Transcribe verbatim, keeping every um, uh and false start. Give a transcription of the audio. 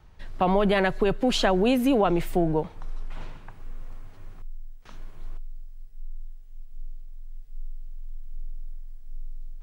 pamoja na kuepusha wizi wa mifugo.